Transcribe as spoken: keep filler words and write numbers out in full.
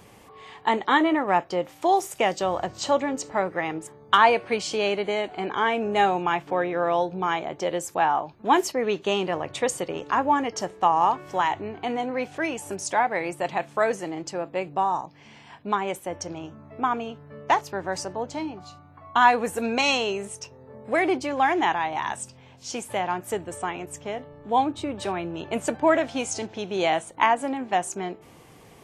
An uninterrupted, full schedule of children's programs. I appreciated it, and I know my four-year-old Maya did as well. Once we regained electricity, I wanted to thaw, flatten, and then refreeze some strawberries that had frozen into a big ball. Maya said to me, "Mommy, that's reversible change." I was amazed. "Where did you learn that?" I asked. She said, "On Sid the Science Kid. Won't you join me in support of Houston P B S as an investment